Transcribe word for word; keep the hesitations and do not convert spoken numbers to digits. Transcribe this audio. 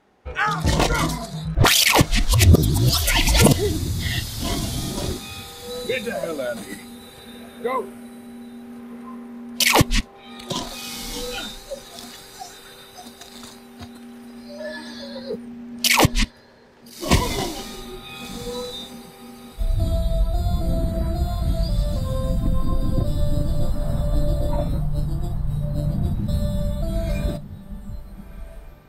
Get the hell out of here. Go.